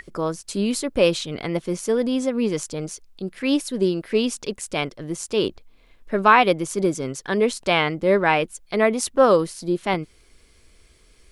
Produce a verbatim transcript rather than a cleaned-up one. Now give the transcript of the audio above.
obstacles to usurpation and the facilities of resistance increase with the increased extent of the state, provided the citizens understand their rights and are disposed to defend